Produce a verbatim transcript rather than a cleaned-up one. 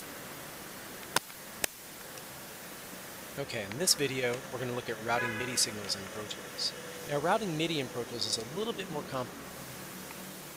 Okay, in this video, we're going to look at routing MIDI signals in Pro Tools. Now, routing MIDI in Pro Tools is a little bit more complicated.